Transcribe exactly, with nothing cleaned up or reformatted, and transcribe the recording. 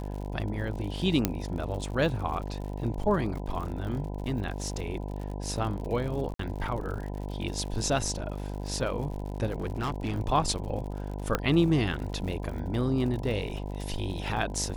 by merely heating these metals red hot and pouring upon them, in that state, some oil and powder he is possessed of, so that it would not be impossible for any man to make a million a day if he had sufficient